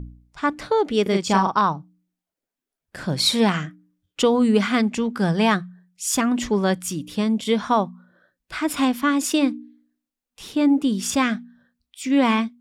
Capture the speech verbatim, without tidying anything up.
他特别的骄傲。可是啊，周瑜和诸葛亮相处了几天之后，他才发现天底下居然